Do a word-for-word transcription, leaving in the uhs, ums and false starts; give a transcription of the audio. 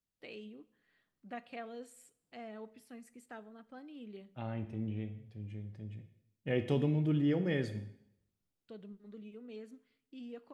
sorteio daquelas é, opções que estavam na planilha. Ah, entendi, entendi, entendi. E aí todo mundo lia o mesmo. Todo mundo lia o mesmo e ia